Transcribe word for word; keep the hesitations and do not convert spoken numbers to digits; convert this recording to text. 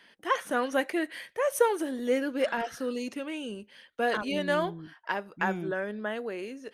That sounds like a that sounds a little bit asshole-y to me, but, you know, Um, I've I've mm. learned my ways.